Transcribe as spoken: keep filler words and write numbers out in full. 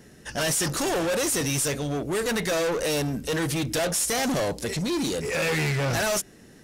And I said, cool, what is it? He's like, well, we're going to go and interview Doug Stanhope, the comedian. There you go. And I was